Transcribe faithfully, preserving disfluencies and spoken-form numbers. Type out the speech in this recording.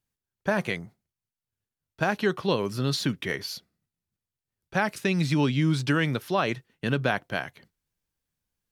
Packing. Pack your clothes in a suitcase. Pack things you will use during the flight in a backpack.